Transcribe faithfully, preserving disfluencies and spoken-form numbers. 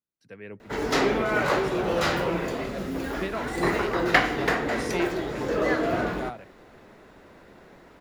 Potete avere opinioni però se se